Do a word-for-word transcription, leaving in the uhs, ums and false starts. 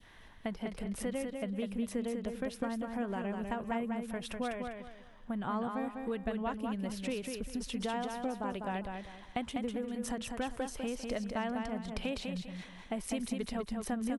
and had considered and reconsidered the first line of her letter without writing the first word, when Oliver, who had been walking in the streets with Mister Giles for a bodyguard, entered the room in such breathless haste and violent agitation as seemed to betoken some new